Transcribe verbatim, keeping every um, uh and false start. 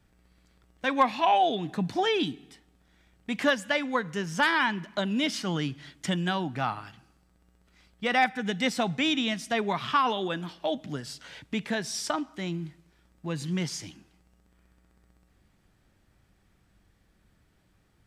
They were whole and complete because they were designed initially to know God. Yet after the disobedience, they were hollow and hopeless because something was missing.